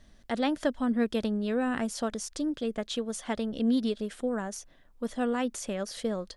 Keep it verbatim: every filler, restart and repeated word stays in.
At length, upon her getting nearer, I saw distinctly that she was heading immediately for us, with her light sails filled.